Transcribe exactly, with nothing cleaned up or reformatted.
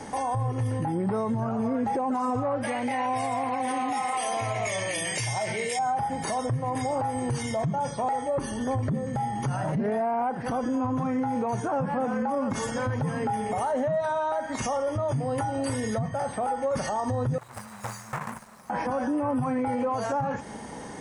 নীলমণি তমাল জন স্বর্ণময়ী লতা সর্বগুণময়ী হে এক স্বর্ণময়ী লতা সর্বগুণময়ী হে এক স্বর্ণময়ী লতা সর্বধাম স্বর্ণময়ী লতা